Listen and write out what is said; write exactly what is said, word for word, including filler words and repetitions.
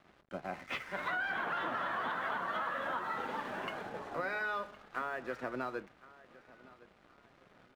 back. Well, I just have another...